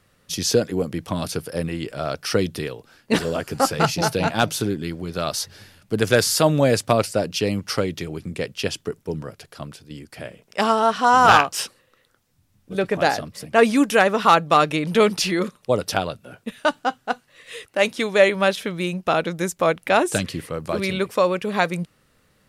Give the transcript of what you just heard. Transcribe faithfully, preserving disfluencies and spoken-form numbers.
She certainly won't be part of any uh, trade deal, is all I can say. She's staying absolutely with us. But if there's some way as part of that Jane trade deal we can get Jasprit Bumrah to come to the U K. Aha! That Look at that. Something. Now you drive a hard bargain, don't you? What a talent, though. Thank you very much for being part of this podcast. Thank you for inviting me. We look forward to having